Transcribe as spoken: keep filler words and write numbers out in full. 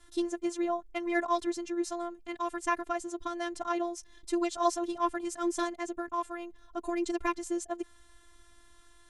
kings of Israel, and reared altars in Jerusalem, and offered sacrifices upon them to idols, to which also he offered his own son as a burnt offering, according to the practices of the